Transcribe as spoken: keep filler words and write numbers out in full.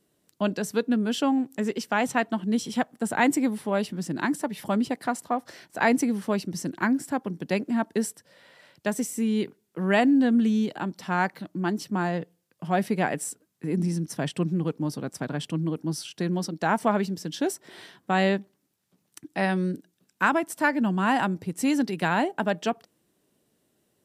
Und es wird eine Mischung, also ich weiß halt noch nicht, ich habe das Einzige, wovor ich ein bisschen Angst habe, ich freue mich ja krass drauf, das Einzige, wovor ich ein bisschen Angst habe und Bedenken habe, ist, dass ich sie randomly am Tag manchmal häufiger als in diesem Zwei-Stunden-Rhythmus oder Zwei-Drei-Stunden-Rhythmus stehen muss. Und davor habe ich ein bisschen Schiss, weil ähm, Arbeitstage normal am P C sind egal, aber Job